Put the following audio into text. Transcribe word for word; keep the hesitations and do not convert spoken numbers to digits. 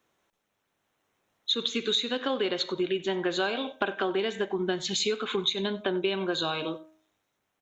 Substitució de calderes que utilitzen gasoil per calderes de condensació que funcionen també amb gasoil.